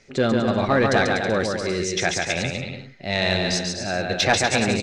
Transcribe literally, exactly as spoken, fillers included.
symptom of a heart attack, of course, is chest pain, and uh, the chest pain